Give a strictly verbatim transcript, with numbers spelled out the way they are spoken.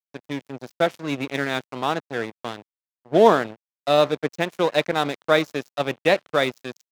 institutions, especially the International Monetary Fund, warn of a potential economic crisis, of a debt crisis